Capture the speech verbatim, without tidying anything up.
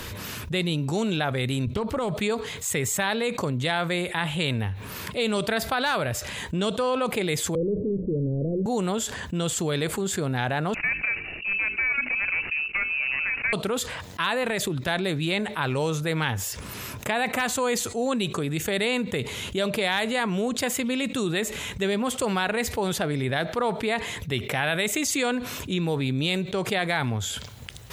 De ningún laberinto propio se sale con llave ajena. En otras palabras, no todo lo que les suele funcionar a algunos nos suele funcionar a nosotros. Otros ha de resultarle bien a los demás. Cada caso es único y diferente, y aunque haya muchas similitudes, debemos tomar responsabilidad propia de cada decisión y movimiento que hagamos.